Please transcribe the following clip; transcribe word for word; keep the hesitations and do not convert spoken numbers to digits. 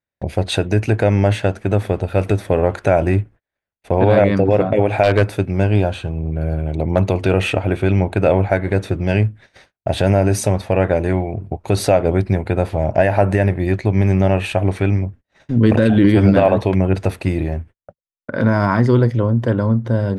فاتشدت لكام مشهد كده فدخلت اتفرجت عليه. إيه فهو ده جامد يعتبر فعلا. اول حاجه جت في دماغي، عشان آه، لما انت قلت لي رشح لي فيلم وكده اول حاجه جت في دماغي، عشان انا لسه متفرج عليه و- والقصه عجبتني وكده. فاي حد يعني بيطلب مني ان انا ارشح له فيلم وده برشح له اللي بيجي في الفيلم ده على طول دماغك. من غير تفكير يعني. انا عايز اقول لك، لو انت لو انت